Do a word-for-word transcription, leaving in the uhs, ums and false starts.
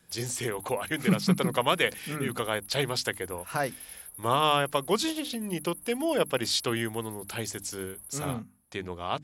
人生をこう歩んでらっしゃったのかまで伺っちゃいましたけど、うんはい、まあやっぱご自身にとってもやっぱり詩というものの大切さっていうのがあっ